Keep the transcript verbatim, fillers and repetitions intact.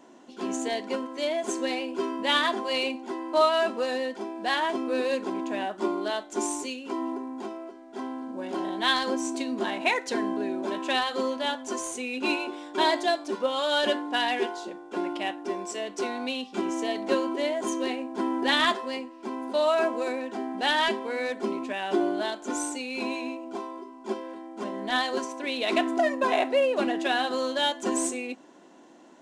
He said, go this way, that way, forward, backward, we travel out to sea. When I was two, my hair turned blue when I traveled out to sea. I jumped aboard a pirate ship and the captain said to me, he said, go this way, that way, forward, backward, when you travel out to sea. When I was three, I got stung by a bee when I traveled out to sea.